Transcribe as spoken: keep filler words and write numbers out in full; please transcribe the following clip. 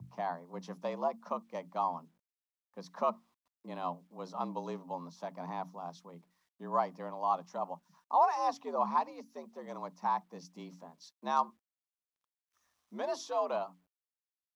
carry, which if they let Cook get going, because Cook, you know, was unbelievable in the second half last week, you're right, they're in a lot of trouble. I want to ask you, though, how do you think they're going to attack this defense? Now, Minnesota